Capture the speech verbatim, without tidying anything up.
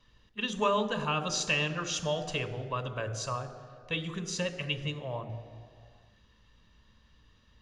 It is well to have a stand or small table by the bedside that you can set anything on.